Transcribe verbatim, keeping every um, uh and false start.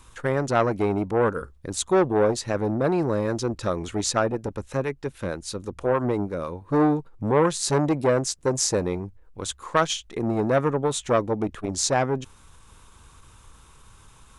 trans-Allegheny border, and schoolboys have in many lands and tongues recited the pathetic defense of the poor Mingo who, more sinned against than sinning, was crushed in the inevitable struggle between savage